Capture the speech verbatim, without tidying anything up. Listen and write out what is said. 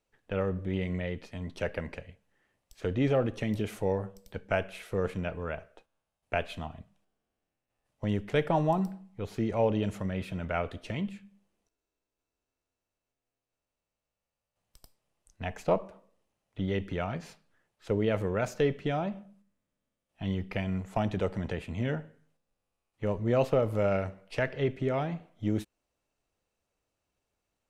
that are being made in CheckMK. So these are the changes for the patch version that we're at, patch nine. When you click on one, you'll see all the information about the change. Next up, the A P Is. So we have a REST A P I, and you can find the documentation here. We also have a check A P I used